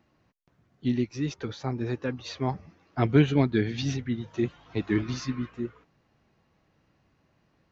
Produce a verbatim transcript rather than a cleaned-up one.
Il existe au sein des établissements un besoin de visibilité et de lisibilité.